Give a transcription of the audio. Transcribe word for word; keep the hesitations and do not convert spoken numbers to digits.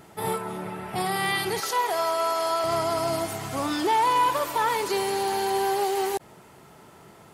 And the shadows will never find you.